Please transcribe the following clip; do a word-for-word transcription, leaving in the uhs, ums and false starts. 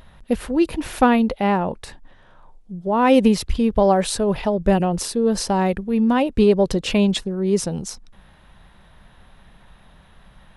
If we can find out why these people are so hell-bent on suicide, we might be able to change the reasons.